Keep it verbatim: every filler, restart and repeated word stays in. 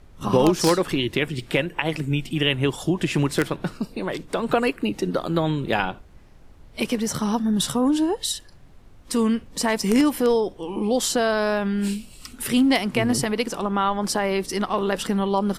God. boos worden of geïrriteerd. Want je kent eigenlijk niet iedereen heel goed. Dus je moet een soort van... ja, maar dan kan ik niet. En dan, dan ja. Ik heb dit gehad met mijn schoonzus. Toen, zij heeft heel veel losse um, vrienden en kennissen mm-hmm. en weet ik het allemaal. Want zij heeft in allerlei verschillende landen